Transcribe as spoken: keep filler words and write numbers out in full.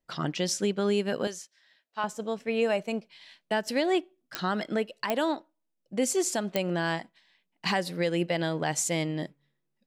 consciously believe it was possible for you. I think that's really common. Like, I don't, this is something that has really been a lesson